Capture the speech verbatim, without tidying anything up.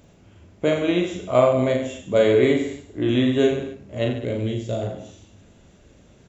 families are matched by race religion and family size